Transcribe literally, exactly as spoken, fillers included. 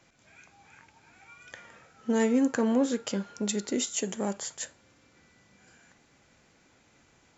новинка музыки две тысячи двадцать